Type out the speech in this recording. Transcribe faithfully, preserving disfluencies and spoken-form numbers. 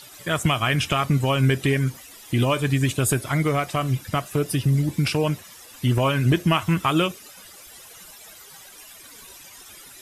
erstmal reinstarten wollen mit dem, die Leute, die sich das jetzt angehört haben, knapp vierzig Minuten schon, die wollen mitmachen, alle.